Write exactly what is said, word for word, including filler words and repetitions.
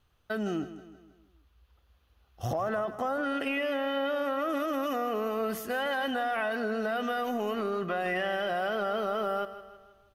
خلق الإنسان علمه البيان